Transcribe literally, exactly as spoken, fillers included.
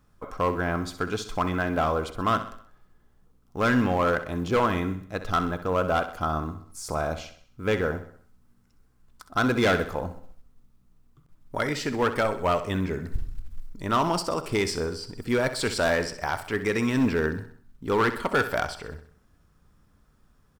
programs for just twenty-nine dollars per month. Learn more and join at tomnikkola.com slash vigor. On to the article. Why you should work out while injured. In almost all cases, if you exercise after getting injured, you'll recover faster.